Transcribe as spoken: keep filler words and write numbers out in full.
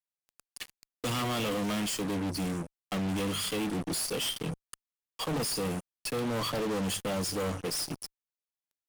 به هم علاقه‌مند شده بودیم، همدیگه رو خیلی دوست داشتیم. خلاصه ترم آخر دانشگاه از راه رسید.